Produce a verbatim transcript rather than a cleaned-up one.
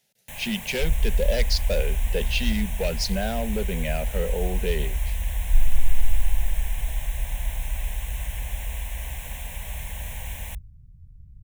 She joked at the expo that she was now living out her old age.